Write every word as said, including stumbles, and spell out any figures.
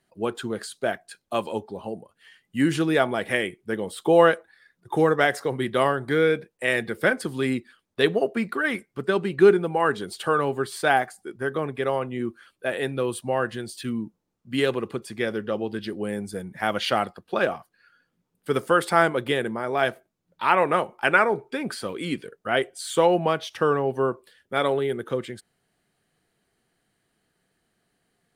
what to expect of Oklahoma. Usually I'm like, hey, they're going to score it. The quarterback's going to be darn good. And defensively, they won't be great, but they'll be good in the margins, turnovers, sacks. They're going to get on you in those margins to be able to put together double-digit wins and have a shot at the playoff. For the first time, again, in my life, I don't know. And I don't think so either, right? So much turnover, not only in the coaching